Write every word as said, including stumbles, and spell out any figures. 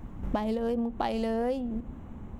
ไปเลยมึงไปเลย